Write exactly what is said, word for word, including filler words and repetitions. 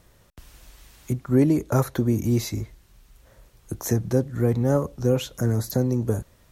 It really ought to be easy, except that right now there's an outstanding bug.